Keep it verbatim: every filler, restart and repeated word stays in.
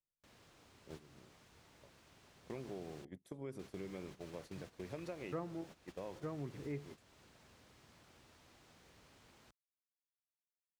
맞아. 그런 거 유튜브에서 들으면 뭔가 진짜 그 현장에 있는 것 그럼 같기도 하고 그럼 우리